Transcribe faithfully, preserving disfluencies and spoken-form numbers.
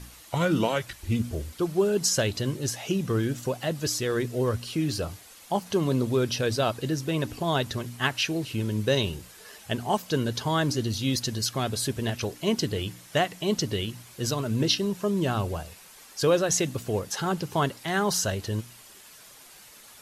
I like people. The word Satan is Hebrew for adversary or accuser. Often when the word shows up, it has been applied to an actual human being. And often the times it is used to describe a supernatural entity, that entity is on a mission from Yahweh. So as I said before, it's hard to find our Satan